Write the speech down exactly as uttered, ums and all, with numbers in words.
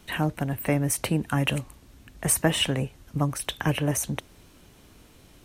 help on a famous teen idol, especially amongst adolescent